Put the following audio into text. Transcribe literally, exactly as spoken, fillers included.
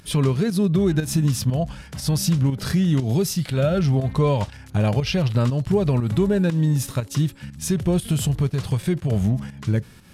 sur le réseau d'eau et d'assainissement, sensible au tri et au recyclage ou encore à la recherche d'un emploi dans le domaine administratif. Ces postes sont peut-être faits pour vous. La